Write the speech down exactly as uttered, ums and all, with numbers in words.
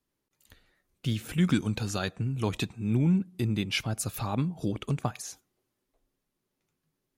Die Flügelunterseiten leuchteten nun in den Schweizer Farben Rot und Weiß.